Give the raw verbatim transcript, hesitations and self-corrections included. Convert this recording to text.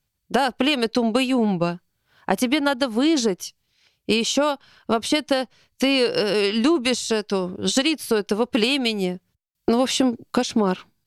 Да, племя Тумба-Юмба. А тебе надо выжить. И еще, вообще-то, ты э, любишь эту жрицу этого племени. Ну, в общем, кошмар.